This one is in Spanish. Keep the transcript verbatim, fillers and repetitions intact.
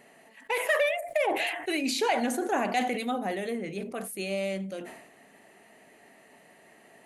¿Viste? Y yo, nosotros acá tenemos valores de diez por ciento,